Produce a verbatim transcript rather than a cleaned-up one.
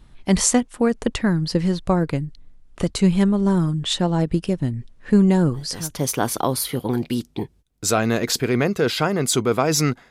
and set forth the terms of his bargain, that to him alone shall I be given, who knows, dass Teslas Ausführungen bieten. Seine Experimente scheinen zu beweisen,